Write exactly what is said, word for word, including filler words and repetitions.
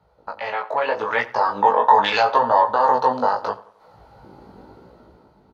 Era quella di un rettangolo con il lato nord arrotondato.